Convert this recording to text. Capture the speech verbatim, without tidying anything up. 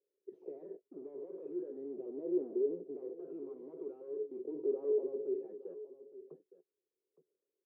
Cert, del deteriorament del medi ambient, del patrimoni natural i cultural o del paisatge.